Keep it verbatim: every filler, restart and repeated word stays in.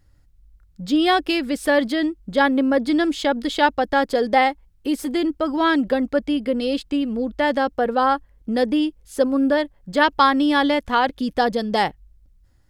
जि'यां के विसर्जन जां निमज्जनम शब्द शा पता चलदा ऐ, इस दिन भगवान गणपति गणेश दी मूरतै दा प्रवाह् नदी, समुंदर जां पानी आह्‌ले थाह्‌र कीता जंदा ऐ।